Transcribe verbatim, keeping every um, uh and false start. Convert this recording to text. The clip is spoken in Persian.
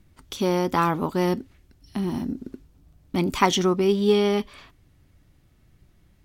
که در واقع یعنی تجربه